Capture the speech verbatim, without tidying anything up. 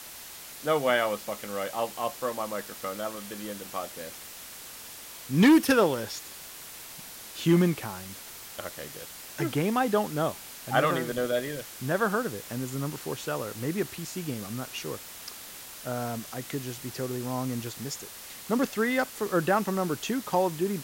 No way I was fucking right. I'll I'll throw my microphone. That would be the end of the podcast. New to the list. Humankind. Okay, good. A game I don't know. I, I don't even know that either. Never heard of it, and is the number four seller. Maybe a P C game. I'm not sure. Um, I could just be totally wrong and just missed it. Number three up for, or down from number two, Call of Duty